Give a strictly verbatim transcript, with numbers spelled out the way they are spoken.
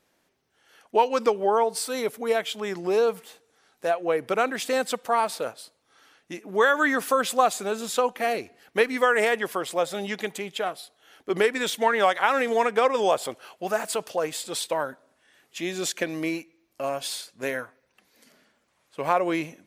What would the world see if we actually lived that way? But understand it's a process. Wherever your first lesson is, it's okay. Maybe you've already had your first lesson and you can teach us. But maybe this morning you're like, I don't even want to go to the lesson. Well, that's a place to start. Jesus can meet us there. So how do we